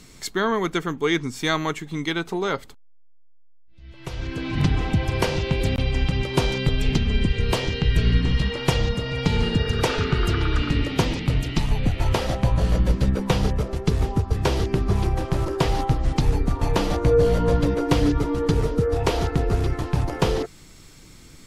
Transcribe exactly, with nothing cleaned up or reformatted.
Experiment with different blades and see how much you can get it to lift.